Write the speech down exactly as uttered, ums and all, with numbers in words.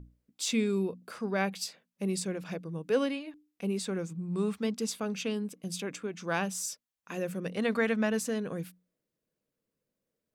to correct any sort of hypermobility, any sort of movement dysfunctions, and start to address either from an integrative medicine or